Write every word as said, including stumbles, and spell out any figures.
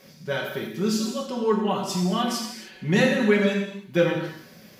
that faith. This is what the Lord wants. He wants men and women that are